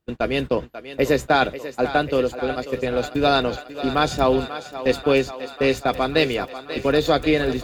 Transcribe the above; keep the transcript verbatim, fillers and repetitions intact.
ayuntamiento es estar al tanto de los problemas que tienen los ciudadanos y más aún después de esta pandemia. Y por eso aquí en el